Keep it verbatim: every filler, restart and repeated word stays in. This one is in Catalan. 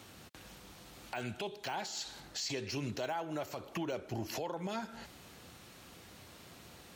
En tot cas, s'hi adjuntarà una factura proforma